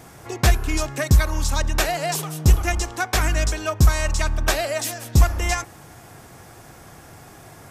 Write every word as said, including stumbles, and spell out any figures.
ਤੂੰ ਦੇਖੀ ਉੱਥੇ ਕਰੂ ਸਜਦੇ ਜਿੱਥੇ ਜਿੱਥੇ ਪਹਿਣੇ ਬਿੱਲੋ ਪੈਰ ਜੱਟ ਦੇ ਵੱਡਿਆਂ